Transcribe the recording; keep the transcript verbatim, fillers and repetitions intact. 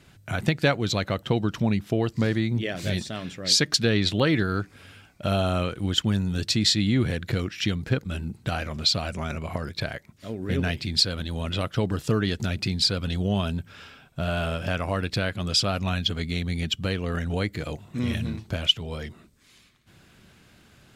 I think that was like October twenty-fourth, maybe. Yeah, that and sounds right. Six days later, uh, it was when the T C U head coach, Jim Pittman, died on the sideline of a heart attack. Oh, really? In nineteen seventy-one. It was October thirtieth, nineteen seventy-one. Uh, had a heart attack on the sidelines of a game against Baylor in Waco mm-hmm. and passed away.